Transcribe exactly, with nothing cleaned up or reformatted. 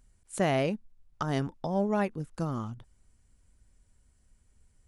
Say, I am all right with God.